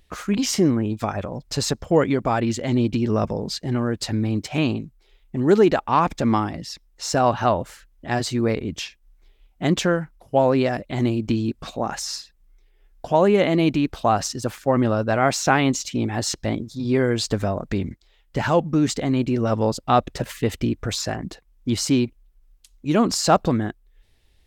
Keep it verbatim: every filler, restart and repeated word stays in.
increasingly vital to support your body's N A D levels in order to maintain and really to optimize cell health as you age. Enter Qualia N A D Plus. Qualia N A D Plus is a formula that our science team has spent years developing to help boost N A D levels up to fifty percent. You see, you don't supplement